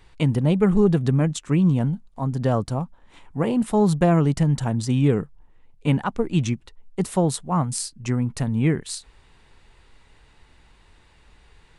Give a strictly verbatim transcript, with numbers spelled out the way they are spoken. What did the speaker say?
In the neighborhood of the Mediterranean, on the delta, rain falls barely ten times a year. In Upper Egypt, it falls once during ten years.